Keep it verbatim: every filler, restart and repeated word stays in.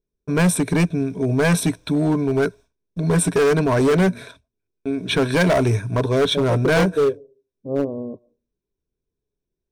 ماسك رتم وماسك تون وما- وماسك اغاني معينه، م، شغال عليها ما اتغيرش من عنها. فكرت اه